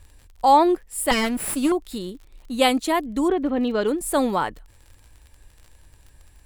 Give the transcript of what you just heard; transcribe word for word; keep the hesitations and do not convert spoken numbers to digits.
आँग San Suu की यांच्यात दूरध्वनीवरून संवाद